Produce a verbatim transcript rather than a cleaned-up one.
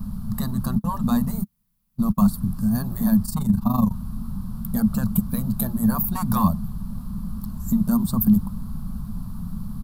can be controlled by the low pass filter, and we had seen how capture range can be roughly got in terms of liquid.